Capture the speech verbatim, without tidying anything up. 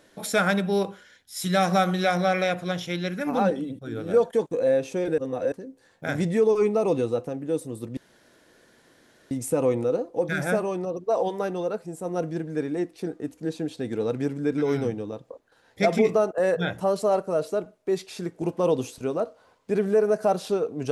Yoksa hani bu silahlar milahlarla yapılan şeyleri de mi bunun Ha, için koyuyorlar? yok yok, e, şöyle anlatayım. He, Videolu oyunlar oluyor zaten, biliyorsunuzdur, bilgisayar oyunları. O he, bilgisayar he. oyunlarında online olarak insanlar birbirleriyle etki- etkileşim içine giriyorlar. Birbirleriyle oyun Hmm. oynuyorlar falan. Ya Peki. buradan e, He. tanışan arkadaşlar beş kişilik gruplar oluşturuyorlar. Birbirlerine karşı mücadele